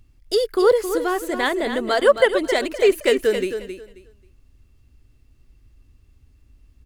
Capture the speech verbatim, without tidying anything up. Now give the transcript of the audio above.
ఈ కూర సువాసన నన్ను మరో ప్రపంచానికి తీసుకెళ్తుంది.